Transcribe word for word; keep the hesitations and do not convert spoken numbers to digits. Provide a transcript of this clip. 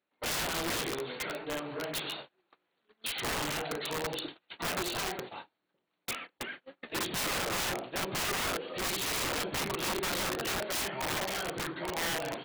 We're cutting down branches. After close, have a sacrifice. These people, them people, these people, people see this at the death and all kinds of people come on.